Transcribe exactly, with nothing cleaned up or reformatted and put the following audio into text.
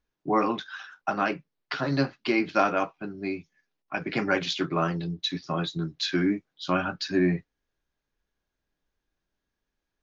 world. And I kind of gave that up in the, I became registered blind in two thousand two. So I had to